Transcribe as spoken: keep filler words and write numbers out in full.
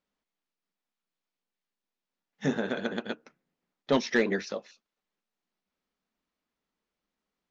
Don't strain yourself.